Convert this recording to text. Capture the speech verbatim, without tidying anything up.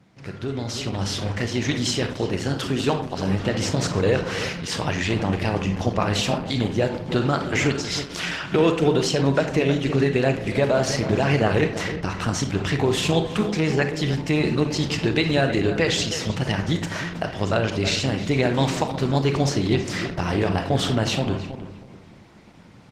Deux mentions à son casier judiciaire pour des intrusions dans un établissement scolaire. Il sera jugé dans le cadre d'une comparution immédiate demain jeudi. Le retour de cyanobactéries du côté des lacs du Gabas et de l'Arrêt d'Arrêt. Par principe de précaution, toutes les activités nautiques de baignade et de pêche y sont interdites. L'appreuvage des chiens est également fortement déconseillé. Par ailleurs, la consommation de